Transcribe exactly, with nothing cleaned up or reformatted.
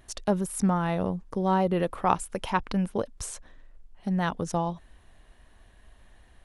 of a smile glided across the captain's lips, and that was all.